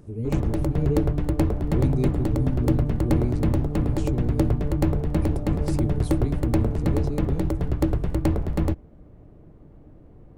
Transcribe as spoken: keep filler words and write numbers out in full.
The Russian defended when they could run along the grazing pasture and the sea was free from anxiety about them.